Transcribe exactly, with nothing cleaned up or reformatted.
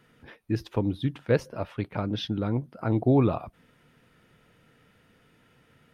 ist vom südwestafrikanischen Land Angola abgeleitet.